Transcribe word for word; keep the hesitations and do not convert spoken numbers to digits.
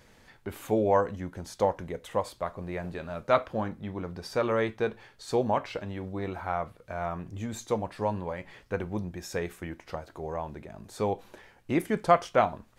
before you can start to get thrust back on the engine. And at that point you will have decelerated so much and you will have um, used so much runway that it wouldn't be safe for you to try to go around again. So if you touch down